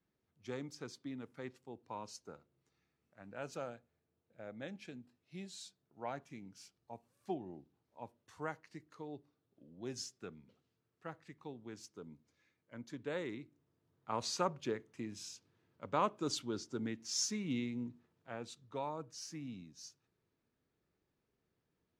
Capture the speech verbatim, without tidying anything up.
James has been a faithful pastor. And as I uh, mentioned, his writings are full of practical wisdom. Practical wisdom. And today, our subject is about this wisdom. It's seeing as God sees.